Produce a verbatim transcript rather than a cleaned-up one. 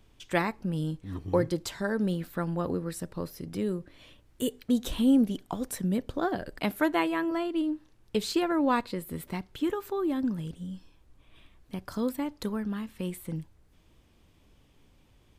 distract me mm-hmm. or deter me from what we were supposed to do, it became the ultimate plug. And for that young lady, if she ever watches this, that beautiful young lady that closed that door in my face and